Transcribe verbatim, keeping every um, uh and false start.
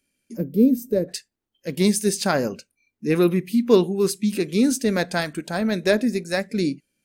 against that, against this child. There will be people who will speak against him at time to time, and that is exactly